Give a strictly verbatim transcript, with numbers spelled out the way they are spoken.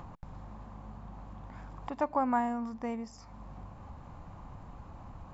кто такой майлз дэвис